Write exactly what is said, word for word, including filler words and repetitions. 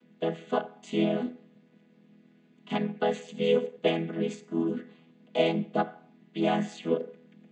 effective campus view primary school and Tapias Road.